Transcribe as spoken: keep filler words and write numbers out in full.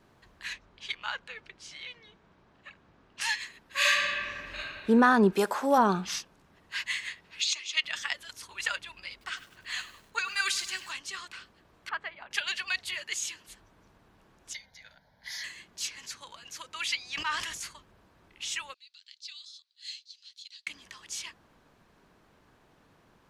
姨妈，对不起你。姨妈，你别哭啊。珊珊这孩子从小就没爸，我又没有时间管教他，他才养成了这么倔的性子。晶晶，千错万错都是姨妈的错，是我没把他教好，姨妈替他跟你道歉。